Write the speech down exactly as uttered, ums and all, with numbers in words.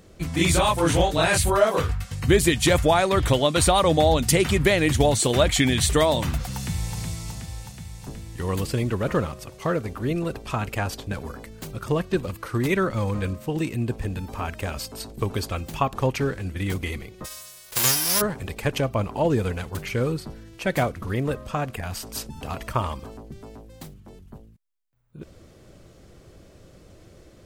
These offers won't last forever. Visit Jeff Weiler Columbus Auto Mall and take advantage while selection is strong. You're listening to Retronauts, a part of the Greenlit Podcast Network, a collective of creator-owned and fully independent podcasts focused on pop culture and video gaming. To learn more and to catch up on all the other network shows, check out greenlit podcasts dot com.